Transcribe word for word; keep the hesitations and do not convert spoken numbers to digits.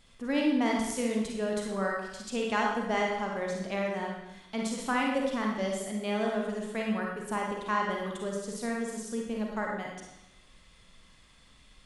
Thring meant soon to go to work, to take out the bed covers and air them, and to find the canvas and nail it over the framework beside the cabin which was to serve as a sleeping apartment.